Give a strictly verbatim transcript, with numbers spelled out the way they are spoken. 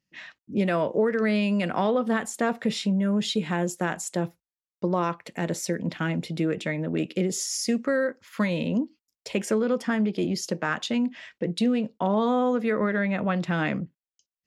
you know, ordering and all of that stuff, because she knows she has that stuff blocked at a certain time to do it during the week. It is super freeing. Takes a little time to get used to batching, but doing all of your ordering at one time